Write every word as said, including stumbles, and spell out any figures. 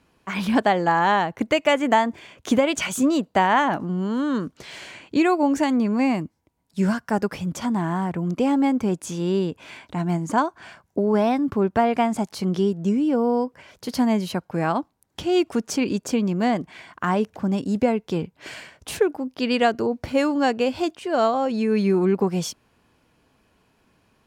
알려달라. 그때까지 난 기다릴 자신이 있다. 음. 일오공사님은 유학 가도 괜찮아. 롱디하면 되지. 라면서 오엔 볼빨간 사춘기 뉴욕 추천해 주셨고요. 케이 구칠이칠님은 아이콘의 이별길. 출국길이라도 배웅하게 해줘. 유유 울고 계십니다.